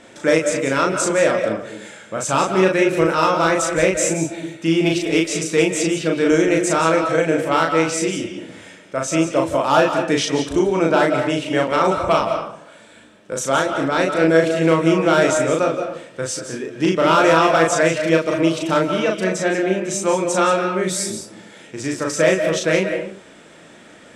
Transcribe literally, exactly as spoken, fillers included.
Plätze genannt zu werden. Was haben wir denn von Arbeitsplätzen, die nicht existenzsichernde Löhne zahlen können, frage ich Sie. Das sind doch veraltete Strukturen und eigentlich nicht mehr brauchbar. Das Im Weiteren möchte ich noch hinweisen, oder? Das liberale Arbeitsrecht wird doch nicht tangiert, wenn Sie einen Mindestlohn zahlen müssen. Es ist doch selbstverständlich.